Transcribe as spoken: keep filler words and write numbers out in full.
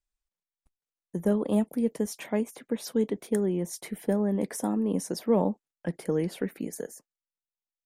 Though Ampliatus tries to persuade Attilius to fill in Exomnius' role, Attilius refuses.